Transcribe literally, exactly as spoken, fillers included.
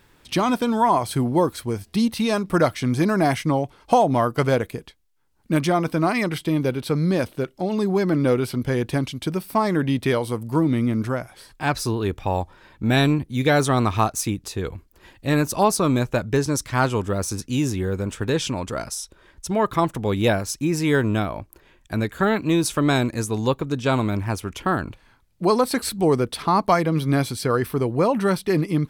Jonathan Ross, who works with D T N Productions International, Hallmark of Etiquette. Now, Jonathan, I understand that it's a myth that only women notice and pay attention to the finer details of grooming and dress. Absolutely, Paul. Men, you guys are on the hot seat too. And it's also a myth that business casual dress is easier than traditional dress. It's more comfortable, yes. Easier, no. And the current news for men is the look of the gentleman has returned. Well, let's explore the top items necessary for the well-dressed and